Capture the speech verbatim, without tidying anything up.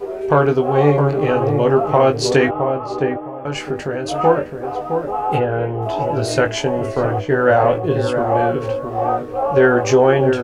part of the wing, and the motor pod stay pod stay for transport, and the section from here out is removed. They're joined